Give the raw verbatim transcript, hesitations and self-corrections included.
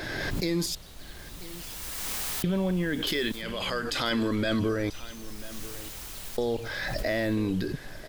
In, even when you're a kid and you have a hard time remembering and